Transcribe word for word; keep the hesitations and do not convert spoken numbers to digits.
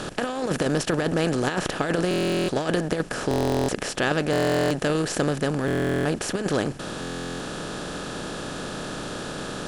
At all of them, Mister Redmayne laughed heartily, applauded their clothes extravagant, though some of them were quite swindling.